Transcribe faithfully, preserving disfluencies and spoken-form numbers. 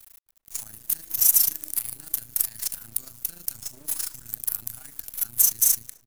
Heute ist hier einer der drei Standorte der Hochschule Anhalt ansässig.